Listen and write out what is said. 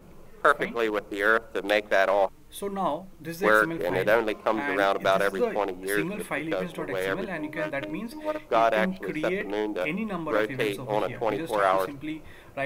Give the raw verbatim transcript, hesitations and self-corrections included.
perfectly okay. with the earth to make that all so now this is work, X M L and file, it only comes around about every twenty years. Single file image.xml, and you can that means God you can create any number of events over here. You just have to simply